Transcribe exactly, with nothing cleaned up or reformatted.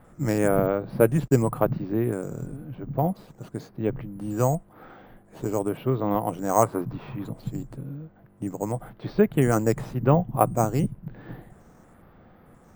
Mais euh, ça a dû se démocratiser, euh, je pense, parce que c'était il y a plus de dix ans. Ce genre de choses, en, en général, ça se diffuse ensuite euh, librement. Tu sais qu'il y a eu un accident à Paris